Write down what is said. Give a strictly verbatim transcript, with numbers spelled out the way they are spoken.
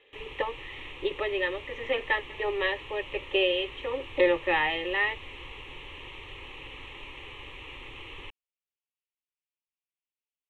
Y pues digamos que ese es el cambio más fuerte que he hecho en lo que va del año.